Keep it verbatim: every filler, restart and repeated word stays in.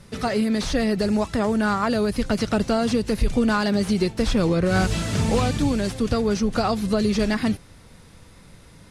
لقائهم الشاهد الموقعون على وثيقة قرطاج يتفقون على مزيد التشاور. وتونس تتوج كأفضل جناح